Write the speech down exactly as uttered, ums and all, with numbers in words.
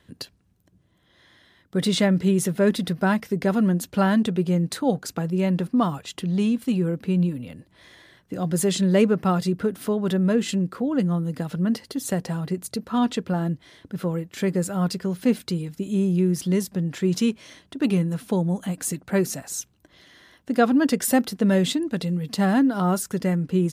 British M Ps have voted to back the government's plan to begin talks by the end of March to leave the European Union. The opposition Labour Party put forward a motion calling on the government to set out its departure plan before it triggers Article fifty of the E U's Lisbon Treaty to begin the formal exit process. The government accepted the motion, but in return asked that M Ps